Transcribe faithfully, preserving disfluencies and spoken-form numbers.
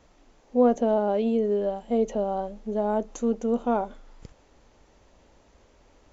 What is it there to do here?